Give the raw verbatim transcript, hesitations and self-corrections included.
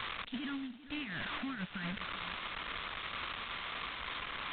He could only stare, horrified.